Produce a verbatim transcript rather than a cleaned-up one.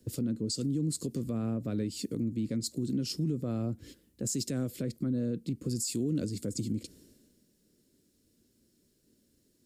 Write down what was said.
von einer größeren Jungsgruppe war, weil ich irgendwie ganz gut in der Schule war, dass ich da vielleicht meine, die Position, also ich weiß nicht, wie